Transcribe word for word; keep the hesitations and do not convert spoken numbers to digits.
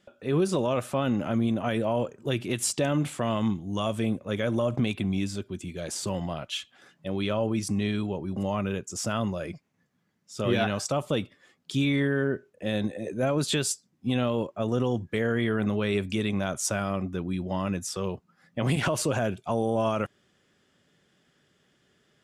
It was a lot of fun. I mean, I all like it stemmed from loving, like I loved making music with you guys so much, and we always knew what we wanted it to sound like. So, yeah. you know, stuff like gear, and that was just, you know, a little barrier in the way of getting that sound that we wanted. So, and we also had a lot of